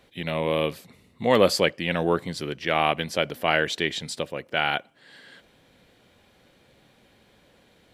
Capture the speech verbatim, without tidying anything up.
you know, of more or less like the inner workings of the job inside the fire station, stuff like that.